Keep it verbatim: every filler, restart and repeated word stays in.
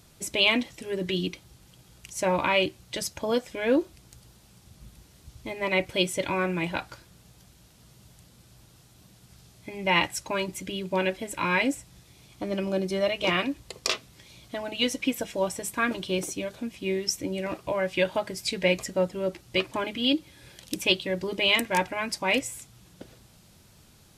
this band through the bead. So I just pull it through and then I place it on my hook. And that's going to be one of his eyes. And then I'm going to do that again. And I'm going to use a piece of floss this time in case you're confused and you don't, or if your hook is too big to go through a big pony bead. You take your blue band, wrap it around twice,